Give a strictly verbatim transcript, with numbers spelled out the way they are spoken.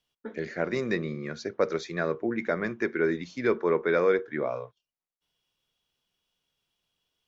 El jardín de niños es patrocinado públicamente pero dirigido por operadores privados.